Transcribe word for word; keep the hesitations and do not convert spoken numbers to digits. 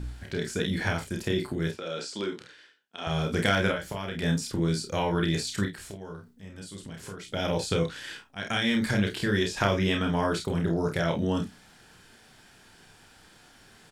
tactics that you have to take with a sloop. Uh, the guy that I fought against was already a streak four, and this was my first battle, so I, I am kind of curious how the M M R is going to work out. One